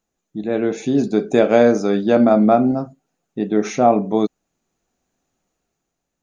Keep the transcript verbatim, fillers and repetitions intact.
Il est le fils de Thérèse Yamaman et de Charles Bauza.